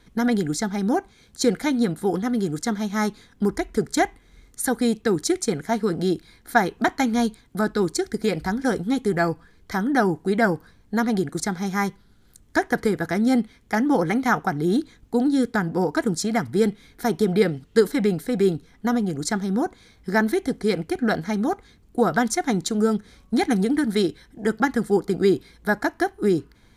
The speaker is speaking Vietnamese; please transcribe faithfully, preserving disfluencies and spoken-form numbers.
năm hai nghìn không trăm hai mươi mốt, triển khai nhiệm vụ năm hai nghìn không trăm hai mươi hai một cách thực chất. Sau khi tổ chức triển khai hội nghị, phải bắt tay ngay vào tổ chức thực hiện thắng lợi ngay từ đầu, tháng đầu, quý đầu năm hai nghìn không trăm hai mươi hai. Các tập thể và cá nhân, cán bộ lãnh đạo quản lý cũng như toàn bộ các đồng chí đảng viên phải kiểm điểm, tự phê bình phê bình năm hai nghìn không trăm hai mươi mốt gắn với thực hiện kết luận hai mươi mốt của Ban Chấp hành Trung ương, nhất là những đơn vị được Ban Thường vụ Tỉnh ủy và các cấp ủy